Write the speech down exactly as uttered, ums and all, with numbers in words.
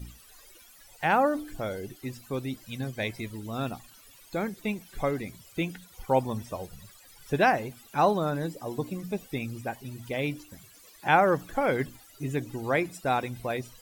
Hour of Code is for the innovative learner. Don't think coding, think problem solving. Today, our learners are looking for things that engage them. Hour of Code is a great starting place